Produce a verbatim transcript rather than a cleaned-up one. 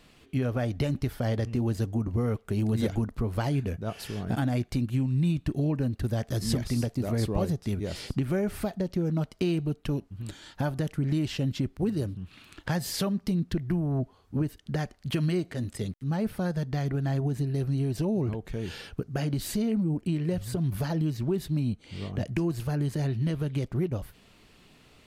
you have identified that he was a good worker, he was yeah. a good provider. That's right. And I think you need to hold on to that as yes, something that is very right. positive. Yes. The very fact that you are not able to mm-hmm. have that relationship with him mm-hmm. has something to do with that Jamaican thing. My father died when I was eleven years old. Okay. But by the same rule, he left mm-hmm. some values with me, right. that those values I'll never get rid of.